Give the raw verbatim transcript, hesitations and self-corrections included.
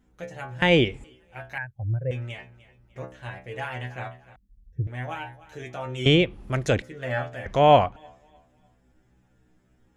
ก็จะทำให้อาการของมะเร็งเนี่ยลดหายไปได้นะครับถึงแม้ว่าคือตอนนี้มันเกิดขึ้นแล้วแต่ก็